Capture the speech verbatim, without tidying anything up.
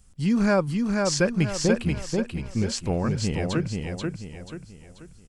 You have you have set me thinking, thinking, Miss Thorne. He answered. He answered. He answered. He answered.